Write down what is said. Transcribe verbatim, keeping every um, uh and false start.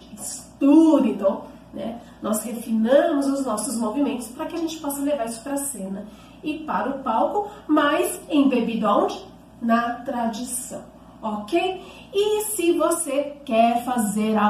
estudo. Então, né, nós refinamos os nossos movimentos para que a gente possa levar isso para a cena e para o palco, mas embebido aonde? Na tradição, ok? E se você quer fazer algo